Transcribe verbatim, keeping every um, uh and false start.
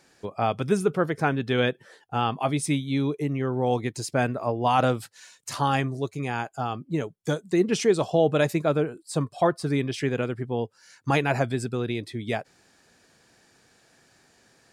Uh, but this is the perfect time to do it. Um, obviously, you in your role get to spend a lot of time looking at, um, you know, the, the industry as a whole, but I think other some parts of the industry that other people might not have visibility into yet.